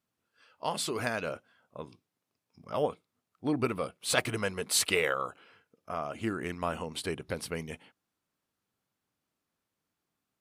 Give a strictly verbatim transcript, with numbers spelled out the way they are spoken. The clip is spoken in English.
Also had a, a well, a little bit of a Second Amendment scare uh, here in my home state of Pennsylvania.